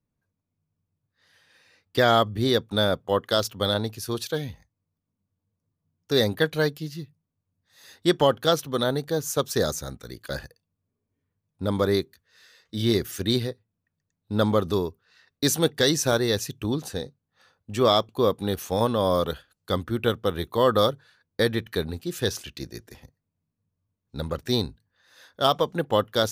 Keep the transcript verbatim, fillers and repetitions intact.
क्या आप भी अपना पॉडकास्ट बनाने की सोच रहे हैं? तो एंकर ट्राई कीजिए। ये पॉडकास्ट बनाने का सबसे आसान तरीका है। नंबर एक, ये फ्री है। नंबर दो, इसमें कई सारे ऐसे टूल्स हैं जो आपको अपने फ़ोन और कंप्यूटर पर रिकॉर्ड और एडिट करने की फैसिलिटी देते हैं। नंबर तीन, आप अपने पॉडकास्ट